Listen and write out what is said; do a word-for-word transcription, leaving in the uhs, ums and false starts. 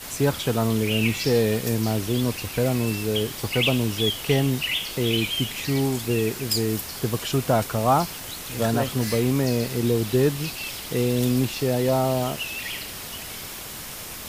השיח שלנו למי שמאזין או צופה לנו, זה, צופה בנו, זה כן אה, תיגשו ו, ותבקשו את ההכרה, ואנחנו באים אה, לעודד אה, מי שהיה